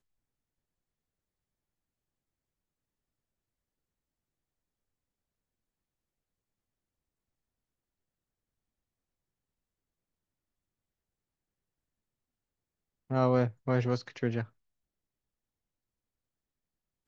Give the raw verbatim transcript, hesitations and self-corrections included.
Ah ouais, ouais, je vois ce que tu veux dire.